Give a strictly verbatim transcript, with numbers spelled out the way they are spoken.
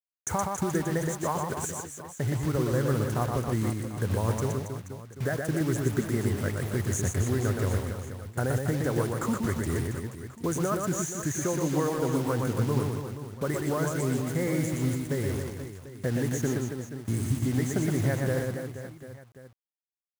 talk to the next office. And he put a lever on the top of the, the module. That to me was the beginning, like, wait a second, we're not going. And I think that what Kubrick did was not to, to show the world that we went to the moon, but it was in case we failed. And Nixon, he, he, Nixon even had that